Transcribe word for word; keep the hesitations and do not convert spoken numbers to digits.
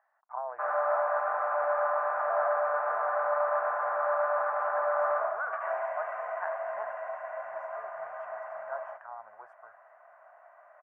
Polly was not so sure. She much as half a minute, and this gave me a chance to nudge Tom and whisper,